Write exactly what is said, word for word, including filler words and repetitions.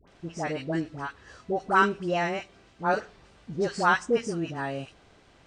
की सारे बंद था, वो काम किया है और जो स्वास्थ्य सुविधाएं